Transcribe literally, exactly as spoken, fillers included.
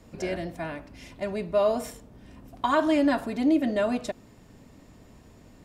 We did, in fact. And we both, oddly enough, we didn't even know each other.